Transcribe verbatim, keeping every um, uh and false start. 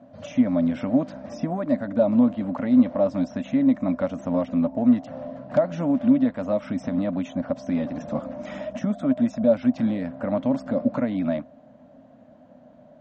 чем они живут. Сегодня, когда многие в Украине празднуют сочельник, нам кажется важным напомнить, как живут люди, оказавшиеся в необычных обстоятельствах. Чувствуют ли себя жители Краматорска Украиной?